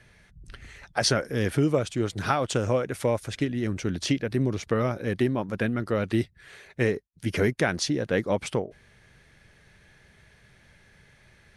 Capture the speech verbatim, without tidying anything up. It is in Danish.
Altså, øh, Fødevarestyrelsen har jo taget højde for forskellige eventualiteter. Det må du spørge øh, dem om, hvordan man gør det. Øh, vi kan jo ikke garantere, at der ikke opstår